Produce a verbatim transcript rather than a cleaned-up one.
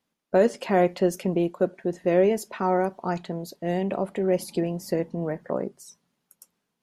Both characters can be equipped with various power-up items earned after rescuing certain Reploids.